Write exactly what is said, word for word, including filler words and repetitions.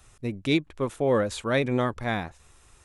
They gaped before us right in our path.